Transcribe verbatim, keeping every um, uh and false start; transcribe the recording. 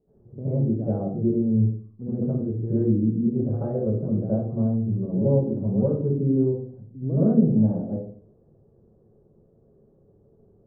candy shop, getting, when it comes to security, you, you get to hire like some of the best minds in the world to come work with you, learning that, like,